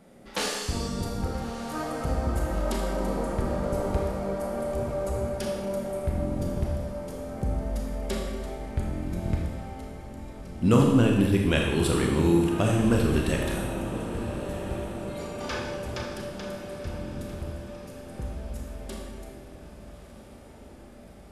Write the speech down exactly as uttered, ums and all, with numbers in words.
Non-magnetic metals are removed by a metal detector.